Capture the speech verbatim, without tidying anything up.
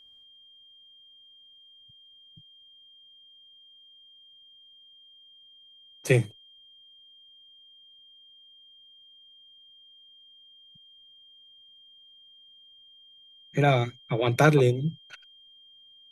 Sí, era aguantarle, ¿no?